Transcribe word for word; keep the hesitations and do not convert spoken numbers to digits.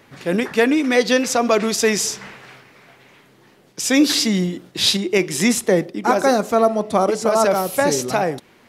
Can you, can you imagine somebody who says, since she she existed, it was, a, it was a first time